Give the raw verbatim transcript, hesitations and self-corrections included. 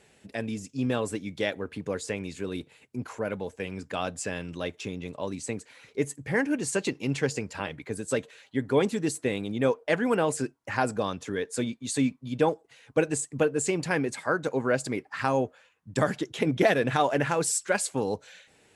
And these emails that you get where people are saying these really incredible things, godsend, life-changing, all these things. It's parenthood is such an interesting time because it's like you're going through this thing and, you know, everyone else has gone through it. So you, so you, you don't, but at this, but at the same time, it's hard to overestimate how dark it can get and how, and how stressful